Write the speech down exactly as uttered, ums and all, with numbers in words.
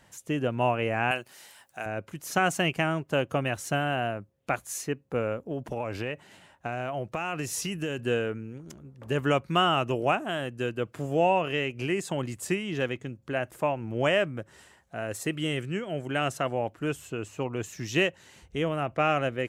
cité de Montréal. Euh, plus de cent cinquante commerçants euh, participent euh, au projet. Euh, on parle ici de, de développement en droit, de, de pouvoir régler son litige avec une plateforme web. Euh, c'est bienvenu. On voulait en savoir plus sur le sujet et on en parle avec